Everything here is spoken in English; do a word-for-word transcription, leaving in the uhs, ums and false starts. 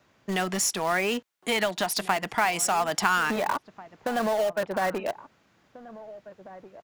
know the story, it'll justify the price all the time. Yeah, then they're more open to the idea.